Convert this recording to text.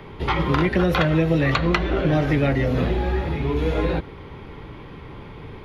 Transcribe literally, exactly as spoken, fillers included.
ये colours available है मारुति गाड़ियों में।